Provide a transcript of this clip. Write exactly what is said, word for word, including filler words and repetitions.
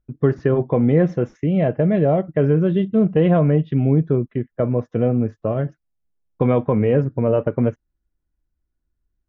por ser o começo, assim, é até melhor, porque às vezes a gente não tem realmente muito o que ficar mostrando no Stories, como é o começo, como ela tá começando.